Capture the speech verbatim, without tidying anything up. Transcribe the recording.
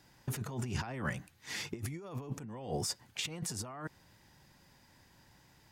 difficulty hiring. If you have open roles, chances are